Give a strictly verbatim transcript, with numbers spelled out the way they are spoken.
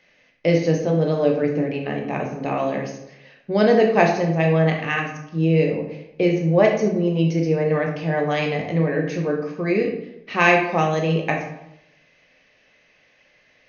is just a little over thirty-nine thousand dollars. One of the questions I want to ask you is, what do we need to do in North Carolina in order to recruit high quality